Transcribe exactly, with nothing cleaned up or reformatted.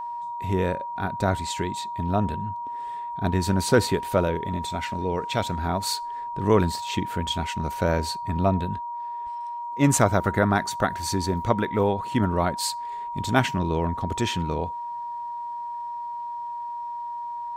here at Doughty Street in London, and is an Associate Fellow in International Law at Chatham House, the Royal Institute for International Affairs in London. In South Africa, Max practices in public law, human rights, international law and competition law.